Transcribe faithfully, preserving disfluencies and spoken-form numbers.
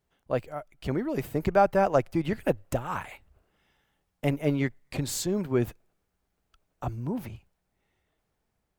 Like, uh, can we really think about that? Like, dude, you're going to die. And and you're consumed with a movie.